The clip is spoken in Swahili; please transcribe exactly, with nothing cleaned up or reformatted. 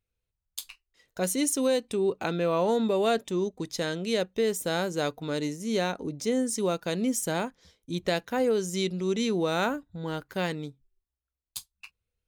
Kasisi wetu amewaomba watu kuchangia pesa za kumalizia ujenzi wa kanisa itakayozinduliwa mwakani.